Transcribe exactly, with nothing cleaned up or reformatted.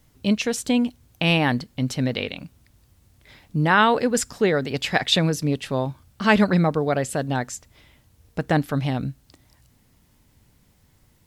interesting and intimidating. Now it was clear the attraction was mutual. I don't remember what I said next, but then from him,